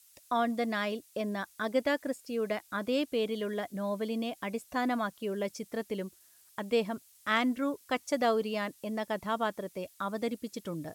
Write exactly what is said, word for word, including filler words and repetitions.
On the Nile എന്ന Agatha ക്രിസ്റ്റിയുടെ അതേ പേരിലുള്ള നോവലിനെ അടിസ്ഥാനമാക്കിയുള്ള ചിത്രത്തിലും അദ്ദേഹം ആൻഡ്രൂ കച്ചദൗരിയാൻ എന്ന കഥാപാത്രത്തെ അവതരിപ്പിച്ചിട്ടുണ്ട്.